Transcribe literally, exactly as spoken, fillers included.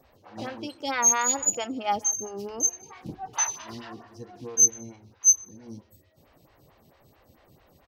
Cantik kan ikan hiasku? Ini bisa digoreng nih. Ini.